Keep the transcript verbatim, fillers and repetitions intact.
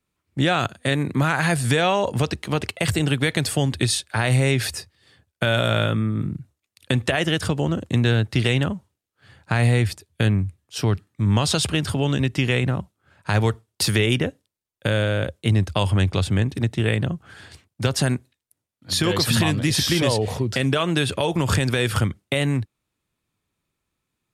Ja, en, maar hij heeft wel... Wat ik, wat ik echt indrukwekkend vond, is... Hij heeft um, een tijdrit gewonnen in de Tirreno. Hij heeft een soort massasprint gewonnen in de Tirreno. Hij wordt tweede uh, in het algemeen klassement in de Tirreno. Dat zijn zulke Deze verschillende disciplines. En dan dus ook nog Gent-Wevelgem en